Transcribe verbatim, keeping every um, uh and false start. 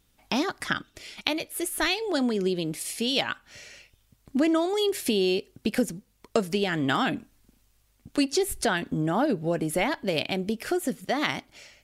outcome. And it's the same when we live in fear. We're normally in fear because of the unknown. We just don't know what is out there. And because of that,